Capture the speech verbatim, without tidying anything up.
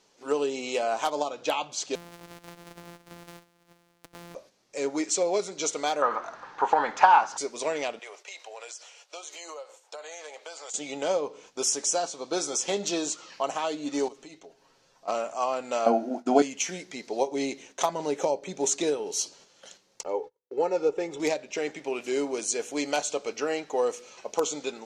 really uh, have a lot of job skills. And we, so it wasn't just a matter of performing tasks, it was learning how to deal with people. And as those of you who have done anything in business, you know the success of a business hinges on how you deal with people, uh, on uh, the way you treat people, what we commonly call people skills. Uh, one of the things we had to train people to do was if we messed up a drink or if a person didn't